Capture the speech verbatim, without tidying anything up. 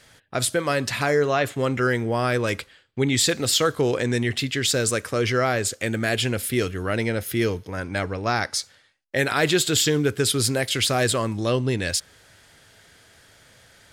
I've spent my entire life wondering why, like, when you sit in a circle and then your teacher says, like, close your eyes and imagine a field. You're running in a field. Now relax. And I just assumed that this was an exercise on loneliness.